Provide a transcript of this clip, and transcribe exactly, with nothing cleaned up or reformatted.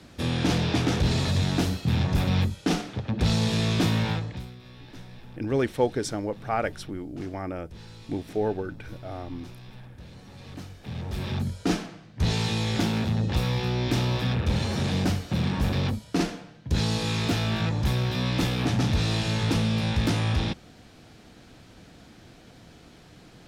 And really focus on what products we, we want to move forward. Um,